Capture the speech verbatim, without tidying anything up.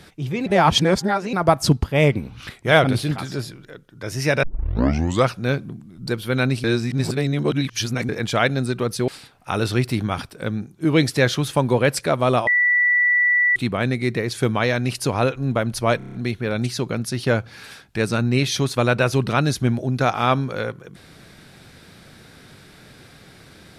Ich will ja schnellsten sehen, aber zu prägen. Ja, das, sind, das, das ist ja das, was so sagt, ne? Selbst wenn er nicht, äh, sich nicht in der entscheidenden Situation alles richtig macht. Ähm, übrigens, der Schuss von Goretzka, weil er auch durch die Beine geht, der ist für Meier nicht zu halten. Beim zweiten bin ich mir da nicht so ganz sicher. Der Sané-Schuss, weil er da so dran ist mit dem Unterarm, äh,